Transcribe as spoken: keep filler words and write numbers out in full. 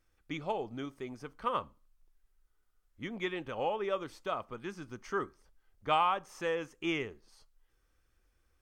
Behold, new things have come. You can get into all the other stuff, but this is the truth. God says is.